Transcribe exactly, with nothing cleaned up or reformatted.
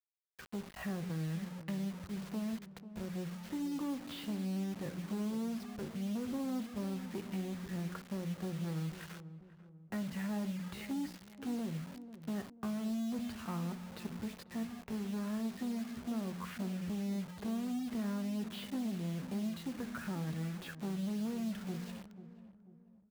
'Twas heather, and possessed of a single chain that rose but little above the apex of the roof, and had two splits set on the top to protect the rising smoke from being blown down the chimney into the cottage when the wind was